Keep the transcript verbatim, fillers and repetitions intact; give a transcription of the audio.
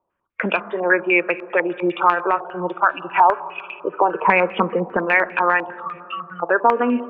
conducting a review of thirty-two tower blocks in the Department of Health is going to carry out something similar around other buildings.